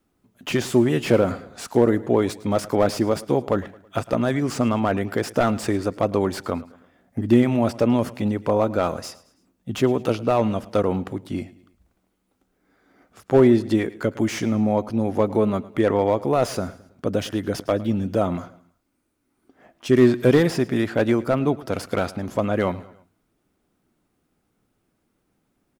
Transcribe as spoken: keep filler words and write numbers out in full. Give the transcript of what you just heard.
часу вечера скорый поезд Москва-Севастополь остановился на маленькой станции за Подольском, где ему остановки не полагалось, и чего-то ждал на втором пути. В поезде к опущенному окну вагона первого класса подошли господин и дама. Через рельсы переходил кондуктор с красным фонарем.